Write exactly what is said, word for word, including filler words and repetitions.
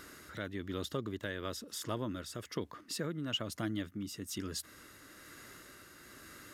Радіо Білосток вітає вас Славомир Савчук. Сьогодні наша остання в місяці листопад.